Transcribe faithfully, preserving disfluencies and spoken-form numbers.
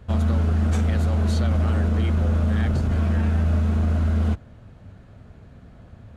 Lost over, I guess, over seven hundred people in an accident.